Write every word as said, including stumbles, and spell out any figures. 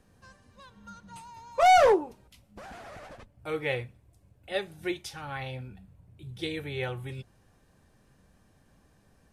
Woo! Okay, every time Gabriel will